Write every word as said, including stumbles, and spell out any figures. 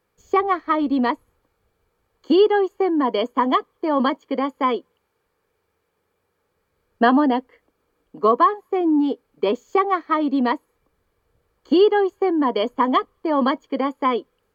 車が入ります。黄色い線まで下がってお待ちください。まもなくごばん線に列車が入ります。黄色い線まで下がってお待ちください。